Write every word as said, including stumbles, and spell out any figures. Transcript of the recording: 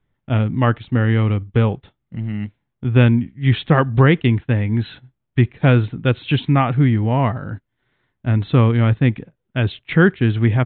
uh, Marcus Mariota built, mm-hmm. then you start breaking things because that's just not who you are. And so, you know, I think as churches, we have